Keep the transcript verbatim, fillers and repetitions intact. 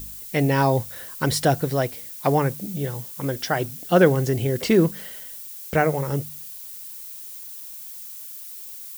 And now I'm stuck of like, I want to, you know, I'm going to try other ones in here too, but I don't want to un-